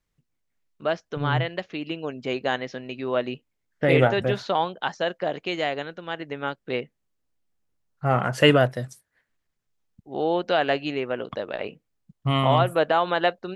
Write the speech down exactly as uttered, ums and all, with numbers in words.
बस तुम्हारे हम्म। अंदर फीलिंग होनी चाहिए गाने सुनने की वो वाली। सही फिर तो बात है। जो सॉन्ग असर करके जाएगा ना तुम्हारे दिमाग पे, हाँ सही बात है। वो तो अलग ही लेवल होता है भाई। हम्म। और बताओ, मतलब तुम